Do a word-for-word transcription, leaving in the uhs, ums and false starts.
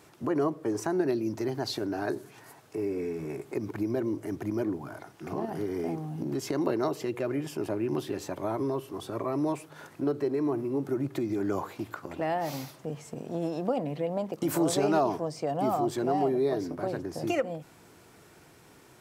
Bueno, pensando en el interés nacional, eh, en, primer, en primer lugar, ¿no? Claro. Eh, decían, bueno, si hay que abrirse, nos abrimos, si hay que cerrarnos, nos cerramos, no tenemos ningún prurito ideológico. Claro, sí, sí. Y, y bueno, y realmente... Y funcionó, ven, y funcionó, y funcionó claro, muy bien. Pasa que sí. Quiero... sí.